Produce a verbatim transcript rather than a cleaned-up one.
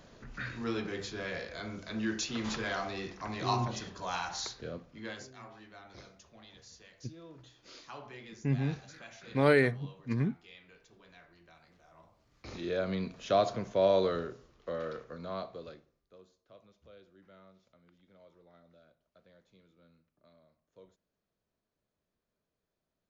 really big today, and, and your team today on the on the Huge. offensive glass. Yep. You guys out-rebounded them twenty to six. Huge. How big is mm-hmm. that, especially in oh, a yeah. double overtime mm-hmm. game, to, to win that rebounding battle? Yeah, I mean, shots can fall or, or, or not, but, like, those toughness plays, rebounds, I mean, you can always rely on that. I think our team has been uh, focused